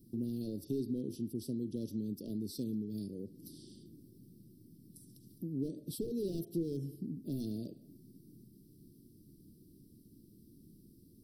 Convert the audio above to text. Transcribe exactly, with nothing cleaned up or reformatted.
denial of his motion for summary judgment on the same matter. Shortly after uh,